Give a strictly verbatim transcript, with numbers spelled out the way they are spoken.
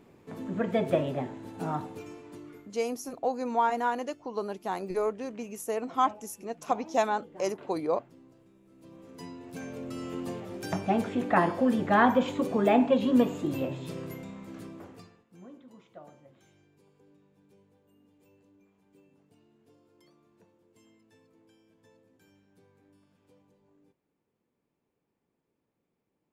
Burada ah. James'in o gün muayenehanede kullanırken gördüğü bilgisayarın hard diskine tabii ki hemen el koyuyor. Tem que ficar coligadas suculentas e macias. Muito gostosas.